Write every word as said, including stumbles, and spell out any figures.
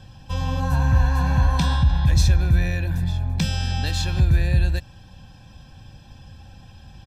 Deixa beber, deixa beber.